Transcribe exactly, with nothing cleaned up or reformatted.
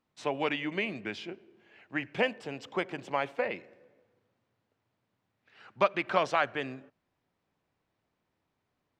So what do you mean, Bishop? Repentance quickens my faith. But because I've been